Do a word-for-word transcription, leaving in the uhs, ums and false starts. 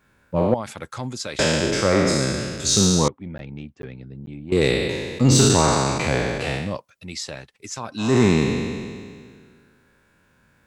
My wife had a conversation with the tradesman for some work we may need doing in the new year. Unsurprisingly, Kurt came up and he said, "It's like living